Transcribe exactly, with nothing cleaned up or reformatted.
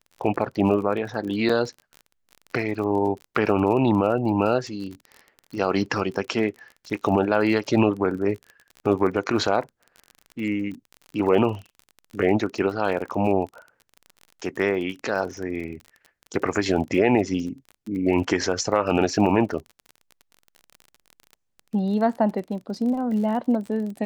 compartimos varias salidas, pero, pero no, ni más, ni más. Y, y ahorita, ahorita que, que como es la vida que nos vuelve, nos vuelve a cruzar. Y, y bueno, ven, yo quiero saber cómo, qué te dedicas, eh, qué profesión tienes y, y en qué estás trabajando en este momento. Sí, bastante tiempo sin hablar, no sé,